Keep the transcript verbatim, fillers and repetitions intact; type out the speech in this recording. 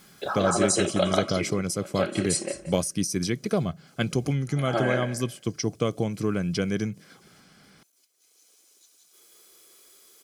daha direkt rakibimize karşı oynasak farklı bir baskı hissedecektik ama hani topu mümkün mertebe ayağımızda tutup çok daha kontrol, hani Caner'in